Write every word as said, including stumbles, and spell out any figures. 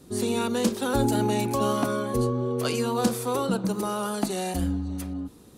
See, I make plans, I make plans. But you are full of the Mars, yeah.